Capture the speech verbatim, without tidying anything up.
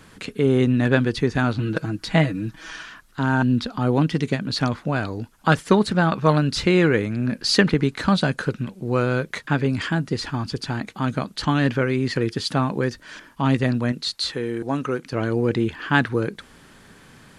in November two thousand ten, and I wanted to get myself well. I thought about volunteering simply because I couldn't work. Having had this heart attack, I got tired very easily to start with. I then went to one group that I already had worked.